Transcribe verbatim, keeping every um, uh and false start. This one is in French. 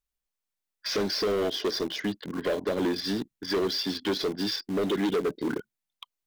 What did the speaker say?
cinq cent soixante-huit boulevard d'Arlésie, zéro six deux cent dix Mandelieu-la-Napoule.